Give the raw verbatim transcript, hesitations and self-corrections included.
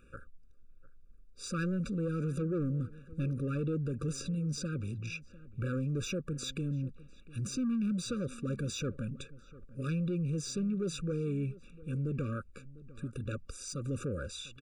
Silently out of the room then glided the glistening savage, bearing the serpent skin, and seeming himself like a serpent, winding his sinuous way in the dark through the depths of the forest.